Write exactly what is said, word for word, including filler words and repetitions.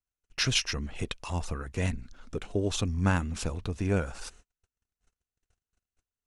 Tristram hit Arthur again, that horse and man fell to the earth.